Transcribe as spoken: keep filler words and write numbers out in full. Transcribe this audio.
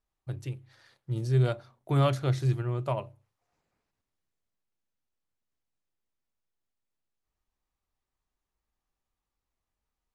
很近，你这个公交车十几分钟就到了。